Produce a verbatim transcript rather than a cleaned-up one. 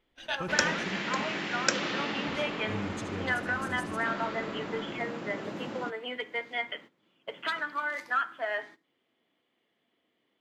So for us, it's always strong original music, and you know, growing up around all them musicians and the people in the music business, it's it's kind of hard not to